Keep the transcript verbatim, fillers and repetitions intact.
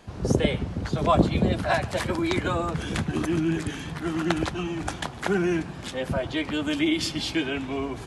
Stay. So watch, even if I act like a weirdo, if I jiggle the leash, he shouldn't move.